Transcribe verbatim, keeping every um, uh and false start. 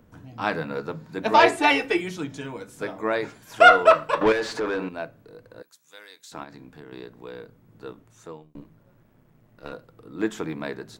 I don't know. The, the if great, I say it, they usually do it. So. The great thrill. We're still in that uh, very exciting period where the film uh, literally made its